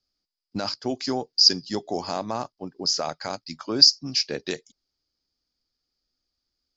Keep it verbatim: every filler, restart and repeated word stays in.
Nach Tokio sind Yokohama und Osaka die größten Städte